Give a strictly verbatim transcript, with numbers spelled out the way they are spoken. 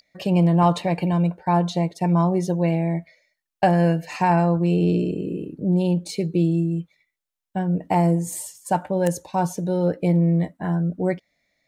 working in an alter economic project, I'm always aware of how we need to be um, as supple as possible in um, working